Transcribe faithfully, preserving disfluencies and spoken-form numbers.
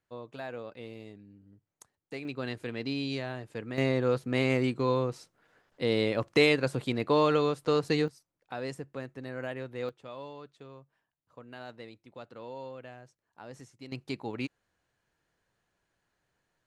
claro, em, técnico en enfermería, enfermeros, médicos, eh, obstetras o ginecólogos, todos ellos a veces pueden tener horarios de ocho a ocho, jornadas de veinticuatro horas, a veces si tienen que cubrir